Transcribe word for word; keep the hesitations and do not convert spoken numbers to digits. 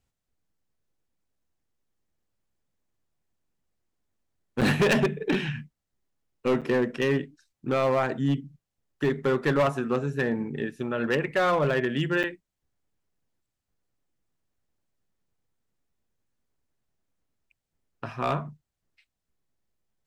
Ok, ok. No, va. ¿Y qué, pero qué lo haces? ¿Lo haces en, es en una alberca o al aire libre? Ajá.